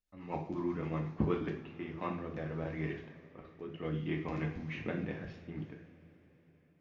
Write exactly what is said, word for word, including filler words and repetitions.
اما غرورمان کل کیهان را در بر گرفته و خود را یگانه هوشمند هستی میدانیم.